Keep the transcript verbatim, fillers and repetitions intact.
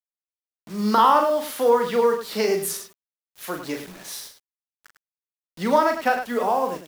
Model for your kids forgiveness. You want to cut through all of it.